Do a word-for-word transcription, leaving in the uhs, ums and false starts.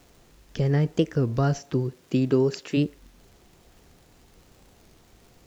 Can I Take A Bus to Dido Street